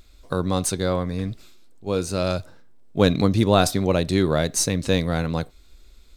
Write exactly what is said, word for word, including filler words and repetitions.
or months ago, I mean, was uh, when when people ask me what I do, right? Same thing, right? I'm like,